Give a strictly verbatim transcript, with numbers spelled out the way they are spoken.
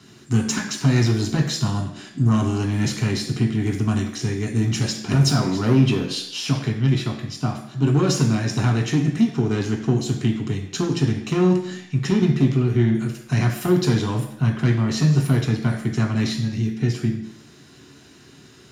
the taxpayers of Uzbekistan rather than, in this case, the people who give the money because they get the interest paid. That's outrageous. Shocking, really shocking stuff. But worse than that is how they treat the people. There's reports of people being tortured and killed, including people who have, they have photos of. Uh, Craig Murray sends the photos back for examination and he appears to be